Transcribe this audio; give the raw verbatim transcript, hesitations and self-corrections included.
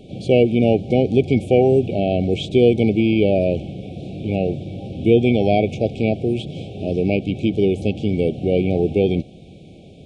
So, you know, going, looking forward, um, we're still going to be, uh, you know, building a lot of truck campers. Uh, there might be people that are thinking that, well, you know, we're building